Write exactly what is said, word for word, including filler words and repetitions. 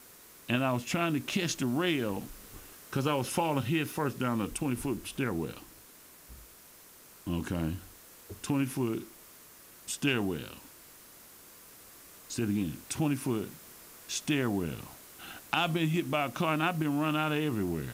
and I was trying to catch the rail because I was falling head first down a twenty-foot stairwell. Okay, twenty-foot stairwell. Say it again, twenty-foot stairwell. I've been hit by a car, and I've been run out of everywhere.